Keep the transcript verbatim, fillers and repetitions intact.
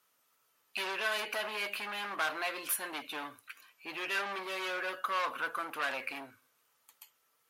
Hirurogeita bi ekimen barne biltzen ditu, hirurehun milioi euroko aurrekontuarekin.